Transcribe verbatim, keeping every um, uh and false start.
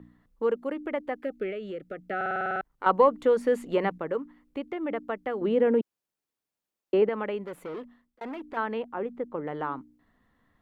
ஒரு குறிப்பிடத்தக்க பிழை ஏற்பட்டால் அபோப்டோசிஸ் எனப்படும் திட்டமிடப்பட்ட உயிரணு சேதமடைந்த செல் தன்னைத்தானே அழித்துக் கொள்ளலாம்.